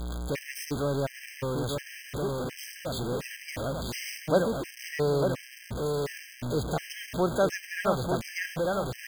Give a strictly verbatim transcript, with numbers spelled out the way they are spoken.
Bueno, eh, esta puerta está verano